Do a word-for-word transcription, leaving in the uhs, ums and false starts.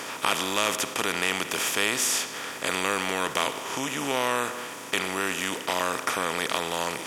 I'd love to put a name with the face and learn more about who you are and where you are currently along